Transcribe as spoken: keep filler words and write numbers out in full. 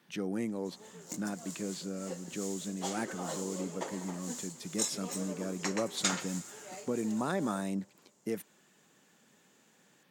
Joe Ingles, not because of Joe's any lack of ability, but because, you know, to, to get something, you got to give up something. But in my mind, if